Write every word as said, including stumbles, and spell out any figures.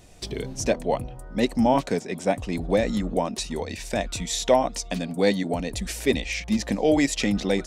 To do it. Step one, make markers exactly where you want your effect to start and then where you want it to finish. These can always change later